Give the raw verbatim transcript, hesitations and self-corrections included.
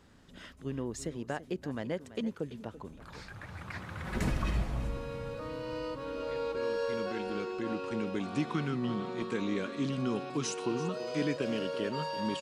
Bruno Seriba est aux manettes et Nicole Duparc au micro. Le prix Nobel d'économie est allé à Elinor Ostrom. Elle est américaine, mais